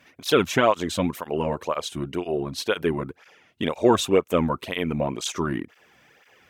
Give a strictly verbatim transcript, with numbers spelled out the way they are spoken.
instead of challenging someone from a lower class to a duel, instead they would, you know, horsewhip them or cane them on the street.